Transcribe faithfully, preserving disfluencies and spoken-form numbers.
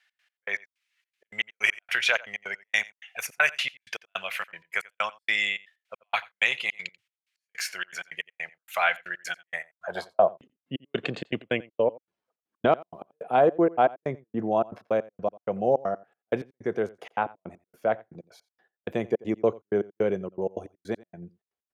immediately after checking into the game. It's not a huge dilemma for me because I don't see Ibaka making six threes in a game, five threes in a game. I just oh, you would continue playing Gasol? No, I would. I think you'd want to play Ibaka more. I just think that there's a cap on his effectiveness. I think that he looked really good in the role he was in.